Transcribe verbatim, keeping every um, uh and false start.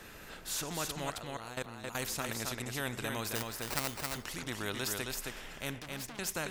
so much so more much more live, live sounding, as you can hear in the demos. They're completely realistic, and, and there's that